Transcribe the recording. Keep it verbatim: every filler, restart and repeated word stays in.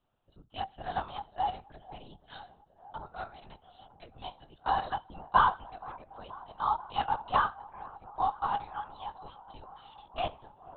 sudah selama saya experienza va bene che metto di fare la simpatica perché poi se no ti arrabbiate, non si può fare ironia su YouTube e